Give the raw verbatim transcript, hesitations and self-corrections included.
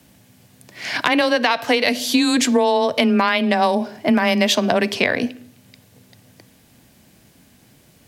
I know that that played a huge role in my no and my initial no to Carrie.